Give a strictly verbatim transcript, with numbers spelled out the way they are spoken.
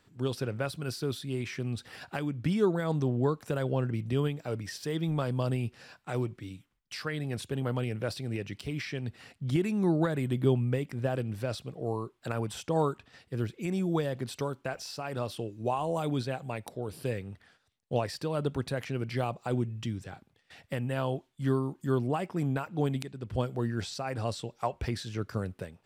real estate investment associations. I would be around the work that I wanted to be doing. I would be saving my money. I would be training and spending my money investing in the education, getting ready to go make that investment. Or, and I would start, if there's any way I could start that side hustle while I was at my core thing, while I still had the protection of a job, I would do that. And now you're you're likely not going to get to the point where your side hustle outpaces your current thing.